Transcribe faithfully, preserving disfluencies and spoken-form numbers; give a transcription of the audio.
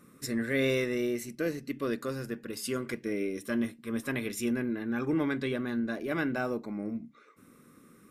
en redes y todo ese tipo de cosas de presión que te están, e- que me están ejerciendo, en, en algún momento ya me han, da- ya me han dado como un,